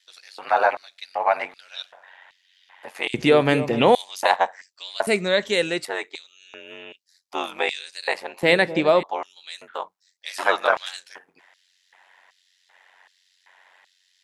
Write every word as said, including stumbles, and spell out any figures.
Es una alarma que no van a ignorar. Definitivamente no. O sea, ¿cómo vas a ignorar que el hecho de que un, tus medidores de reacción se hayan activado por un momento? Eso no es normal.